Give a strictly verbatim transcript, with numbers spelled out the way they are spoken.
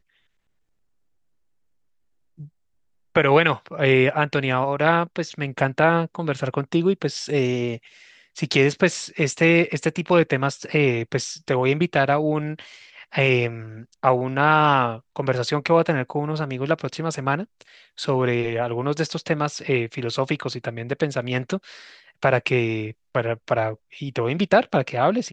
Pero bueno, eh, Anthony, ahora pues me encanta conversar contigo y pues eh, si quieres pues este, este tipo de temas eh, pues te voy a invitar a un, em, a una conversación que voy a tener con unos amigos la próxima semana sobre algunos de estos temas eh, filosóficos y también de pensamiento para que, para, para, y te voy a invitar para que hables.